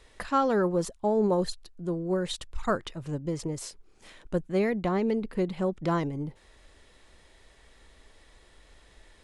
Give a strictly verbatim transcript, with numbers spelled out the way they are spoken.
Color was almost the worst part of the business, but there Diamond could help Diamond.